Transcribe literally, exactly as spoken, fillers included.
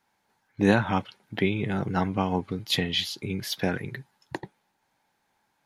There have been a number of changes in spelling.